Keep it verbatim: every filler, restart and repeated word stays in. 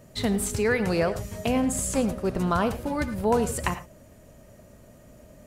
steering wheel, and sync with my Ford voice app.